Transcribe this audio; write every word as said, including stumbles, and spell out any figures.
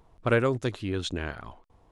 but I don't think he is now.